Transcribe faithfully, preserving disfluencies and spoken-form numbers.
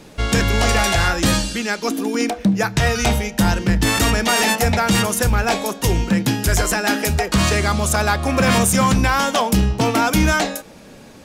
destruir a nadie, vine a construir y a edificarme. No me malentiendan, no se malacostumbren. Gracias a la gente llegamos a la cumbre, emocionado por la vida.